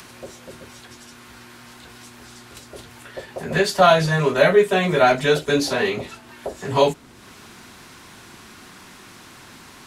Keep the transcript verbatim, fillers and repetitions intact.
And this ties in with everything that I've just been saying. And hope